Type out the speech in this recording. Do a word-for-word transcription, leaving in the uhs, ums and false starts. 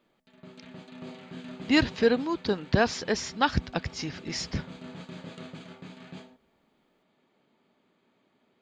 Wir vermuten, dass es nachtaktiv ist.